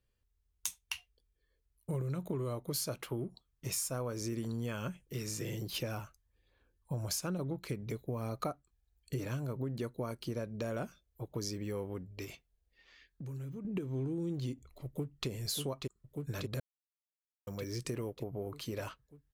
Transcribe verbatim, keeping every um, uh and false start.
Olunaku lwakusatu essaawa ziri nnya ez'enkya. Omusana gukedde kwaka era nga gujja kwakira ddala okuzibya obudde. Buno budde bulungi kukutta enswa naddala mwe zitera okubuukira.